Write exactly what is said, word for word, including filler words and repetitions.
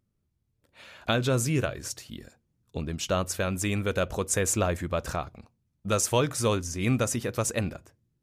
Al Jazeera ist hier und im Staatsfernsehen wird der Prozess live übertragen. Das Volk soll sehen, dass sich etwas ändert.